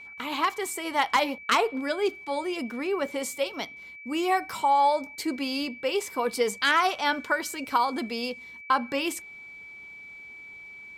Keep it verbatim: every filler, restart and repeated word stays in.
I have to say that I, I really fully agree with his statement. We are called to be base coaches. I am personally called to be a base